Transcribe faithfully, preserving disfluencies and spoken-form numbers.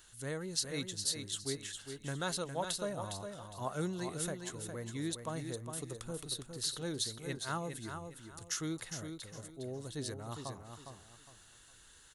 various agencies which, no matter what they are, are only effectual when used by him for the purpose of disclosing, in our view, the true character of all that is in our heart.